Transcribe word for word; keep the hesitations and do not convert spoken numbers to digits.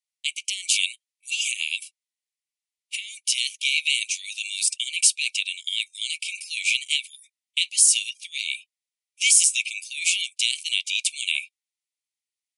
At detention, we have how death gave Andrew the most unexpected and ironic conclusion ever. Episode three. This is the conclusion of Death in a D twenty.